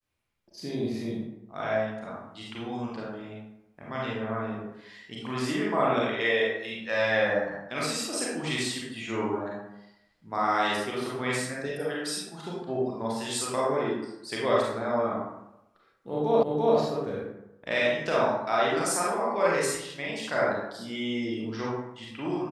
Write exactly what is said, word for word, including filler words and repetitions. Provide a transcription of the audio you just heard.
Sim, sim. É, então, de turno também. É maneiro, é maneiro. Inclusive, mano, é, é, é, eu não sei se você curte esse tipo de jogo, né? Mas pelo seu conhecimento aí, talvez você curta um pouco, não seja seu favorito. Você gosta, né, ou não? Eu, go eu gosto até. É, então, aí lançaram agora recentemente, cara, que um jogo de turno